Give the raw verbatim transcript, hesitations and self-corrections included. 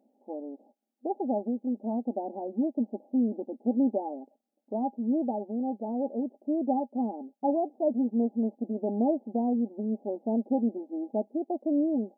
Quarters. This is our weekly talk about how you can succeed with the kidney diet. Brought to you by renal diet H Q dot com, a website whose mission is to be the most valued resource on kidney disease that people can use